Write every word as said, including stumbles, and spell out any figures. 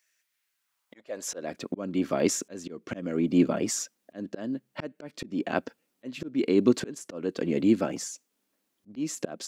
You can select one device as your primary device and then head back to the app and you'll be able to install it on your device. These steps